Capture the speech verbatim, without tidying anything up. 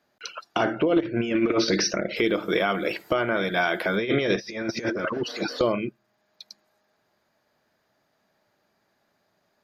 Actuales miembros extranjeros de habla hispana de la Academia de Ciencias de Rusia son